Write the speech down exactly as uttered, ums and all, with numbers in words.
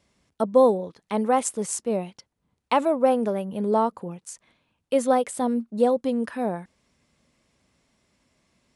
A bold and restless spirit, ever wrangling in law courts, is like some yelping cur.